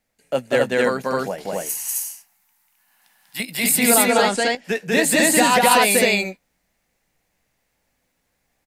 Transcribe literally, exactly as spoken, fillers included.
of their, of their birthplace. birthplace. Do, do you see, see what, what I'm saying? saying? This, this, this is God saying,